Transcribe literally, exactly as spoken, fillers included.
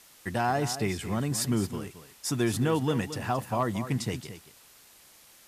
Your die stays running smoothly, so there's no limit to how far you can take it.